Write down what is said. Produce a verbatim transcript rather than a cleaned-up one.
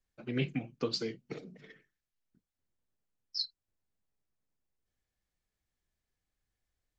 a mí mismo. Entonces,